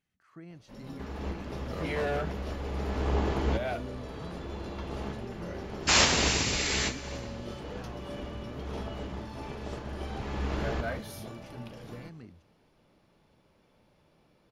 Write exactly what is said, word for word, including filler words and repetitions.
Here. Yeah. Yeah, nice.